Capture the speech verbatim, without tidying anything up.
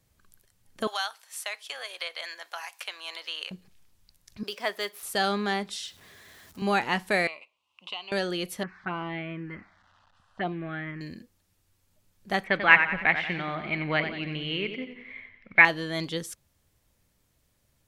the wealth circulated in the Black community, because it's so much more effort generally to find someone that's a Black professional in what you need rather than just